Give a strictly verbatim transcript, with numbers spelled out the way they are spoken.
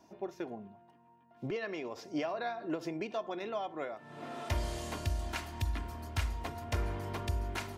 por segundo. Bien amigos, y ahora los invito a ponerlo a prueba.